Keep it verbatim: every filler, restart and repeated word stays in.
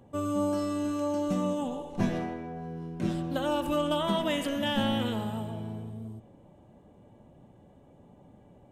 Love will always love.